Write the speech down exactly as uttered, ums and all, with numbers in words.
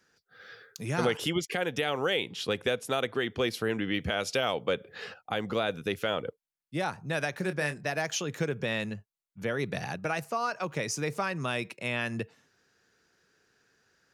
Yeah. And like he was kind of downrange. Like that's not a great place for him to be passed out, but I'm glad that they found him. Yeah, no, that could have been, that actually could have been very bad. But I thought, okay, so they find Mike and